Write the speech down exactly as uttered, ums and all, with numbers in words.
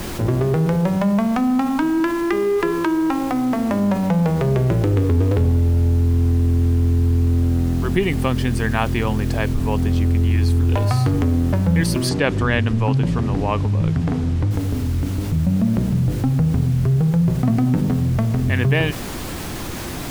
Repeating functions are not the only type of voltage you can use for this. Here's some stepped random voltage from the Wogglebug. An advantage